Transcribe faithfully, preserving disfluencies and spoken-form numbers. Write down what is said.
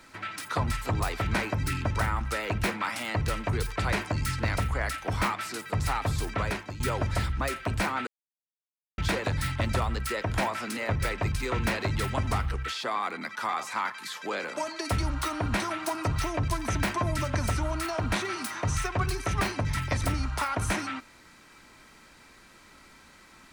Comes to life nightly, brown bag in my hand, ungrip tightly. Snap, crackle, hops at the top so rightly. Yo, might be time to cheddar. And on the deck, pause and airbag the gill netter. Yo, I'm rockin' Rashad in the car's hockey sweater. What are you gonna do when the crew brings some brew like a Zoo and L G? seventy-three, it's me, Pop C.